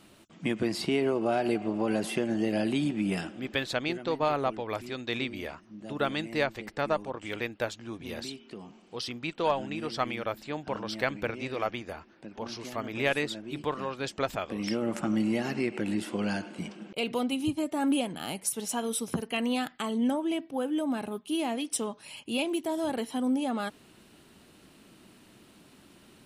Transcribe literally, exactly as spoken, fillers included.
Mi pensiero va alle popolazioni della Libia. Mi pensamiento va a la población de Libia, duramente afectada por violentas lluvias. Os invito a uniros a mi oración por los que han perdido la vida, por sus familiares y por los desplazados. El pontífice también ha expresado su cercanía al noble pueblo marroquí, ha dicho, y ha invitado a rezar un día más